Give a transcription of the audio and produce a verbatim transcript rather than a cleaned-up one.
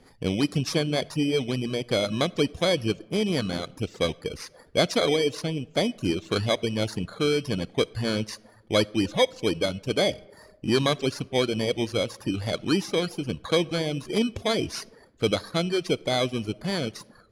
And we can send that to you when you make a monthly pledge of any amount to Focus. That's our way of saying thank you for helping us encourage and equip parents like we've hopefully done today. Your monthly support enables us to have resources and programs in place for the hundreds of thousands of parents